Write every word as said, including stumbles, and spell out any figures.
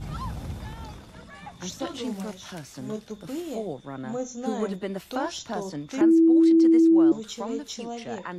I'm searching for a person, the Forerunner, who would have been the first person transported to this world from the future and